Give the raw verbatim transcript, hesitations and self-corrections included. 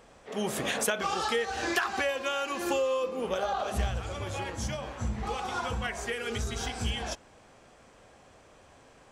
Puff, sabe por quê? Tá pegando fogo! Valeu, rapaziada, tamo junto. Tô aqui com meu parceiro, M C Chiquinho.